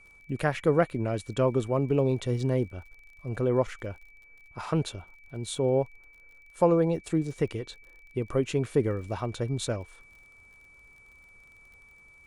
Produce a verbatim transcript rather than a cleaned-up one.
Lukashka recognized the dog as one belonging to his neighbour, Uncle Eroshka, a hunter, and saw, following it through the thicket, the approaching figure of the hunter himself.